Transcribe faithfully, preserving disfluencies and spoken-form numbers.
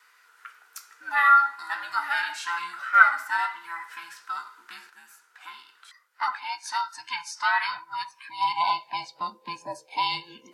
Now, let me go ahead and show you how to set up your Facebook business page. Okay, so to get started with creating a Facebook business page,